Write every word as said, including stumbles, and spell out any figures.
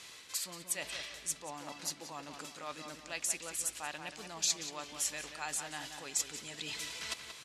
Sunce zbog onog, zbog onog providnog pleksiglasa stvara nepodnošljivu atmosferu kazana koji ispod nje vri.